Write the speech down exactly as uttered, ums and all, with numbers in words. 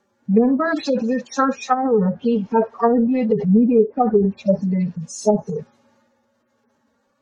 Members of the church hierarchy have argued that media coverage has been excessive.